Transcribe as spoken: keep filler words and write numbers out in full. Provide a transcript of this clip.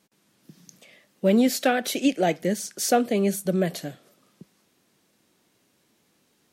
When you start to eat like this, something is the matter.